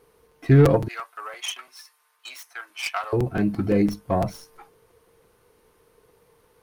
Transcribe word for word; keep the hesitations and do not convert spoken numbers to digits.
Two of the operations, Eastern Shuttle and Today's Bus.